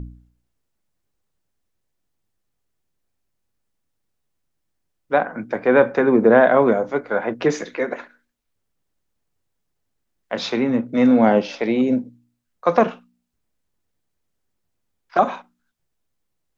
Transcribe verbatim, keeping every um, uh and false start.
لا انت كده بتلوي دراع قوي على فكرة، هيتكسر كده. عشرين اتنين وعشرين. قطر. صح.